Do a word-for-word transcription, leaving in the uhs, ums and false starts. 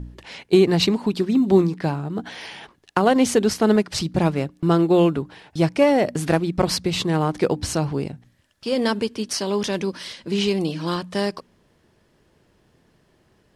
i našim chuťovým buňkám. Ale než se dostaneme k přípravě mangoldu, jaké zdraví prospěšné látky obsahuje? Je nabitý celou řadu výživných látek.